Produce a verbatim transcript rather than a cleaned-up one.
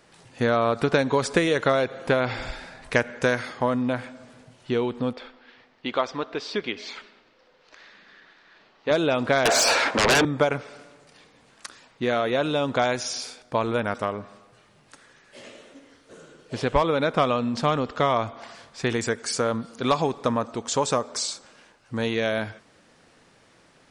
Ja tõden koos teiega, et kätte on jõudnud igas mõttes sügis. Jälle on käes november ja jälle on käes palvenädal. Ja see palvenädal on saanud ka selliseks lahutamatuks osaks meie